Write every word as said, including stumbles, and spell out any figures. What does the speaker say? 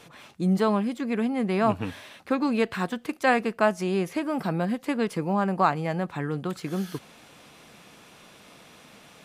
인정을 해주기로 했는데요. 결국 이게 다주택자에게까지 세금 감면 혜택을 제공하는 거 아니냐는 반론도 지금 높